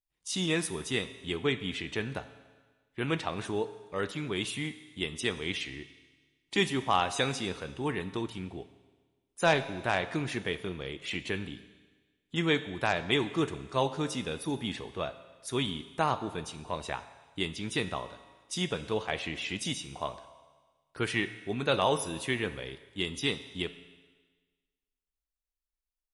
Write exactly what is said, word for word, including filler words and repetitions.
亲眼所见也未必是真的。人们常说耳听为虚，眼见为实，这句话相信很多人都听过，在古代更是被分为是真理。因为古代没有各种高科技的作弊手段，所以大部分情况下眼睛见到的基本都还是实际情况的。可是我们的老子却认为眼见也